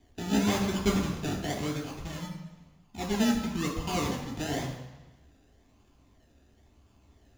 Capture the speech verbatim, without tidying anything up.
And then after spending that that very much time, I believe to be a pirate today.